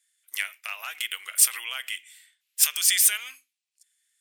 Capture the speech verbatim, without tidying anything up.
nyata lagi dong, gak seru lagi. Satu season,